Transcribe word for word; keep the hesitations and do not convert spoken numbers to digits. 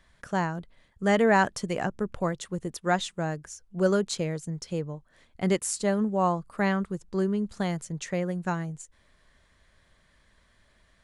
Cloud led her out to the upper porch with its rush rugs, willow chairs and table, and its stone wall crowned with blooming plants and trailing vines.